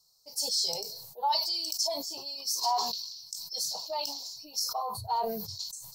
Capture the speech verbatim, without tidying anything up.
for tissue, but I do tend to use um, just a plain piece of um,